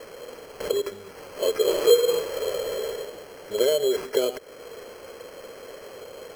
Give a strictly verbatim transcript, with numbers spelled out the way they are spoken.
I'll go. Then we've got